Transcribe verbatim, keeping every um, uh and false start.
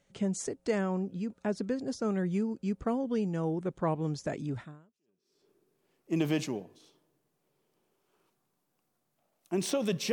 can sit down. You, as a business owner, you you probably know the problems that you have. Individuals. And so the